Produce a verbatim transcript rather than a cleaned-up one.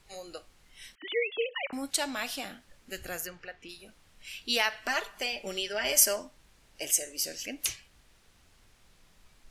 mundo. Mucha magia detrás de un platillo. Y aparte, unido a eso, el servicio al cliente.